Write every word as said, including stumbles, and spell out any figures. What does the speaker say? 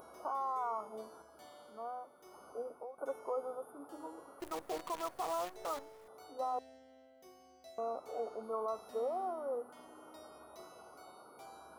carro, né? E outras coisas assim que não, que não tem como eu falar não. E aí, é, o, o meu lazer